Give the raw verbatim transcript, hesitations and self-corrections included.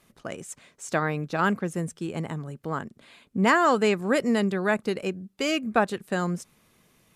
Place, starring John Krasinski and Emily Blunt. Now they've written and directed a big budget films